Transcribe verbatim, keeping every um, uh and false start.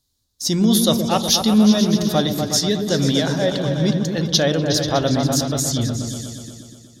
Sie muss auf Abstimmungen mit qualifizierter Mehrheit und Mitentscheidung des Parlaments basieren.